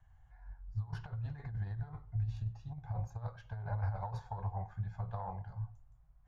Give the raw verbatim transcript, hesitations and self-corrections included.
So stabile Gewebe wie Chitinpanzer stellen eine Herausforderung für die Verdauung dar.